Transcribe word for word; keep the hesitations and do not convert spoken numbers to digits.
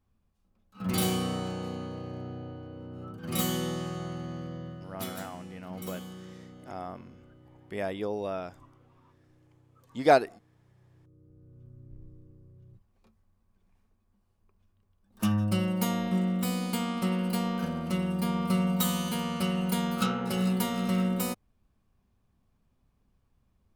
run around, you know. But, um, but yeah, you'll uh, you got it.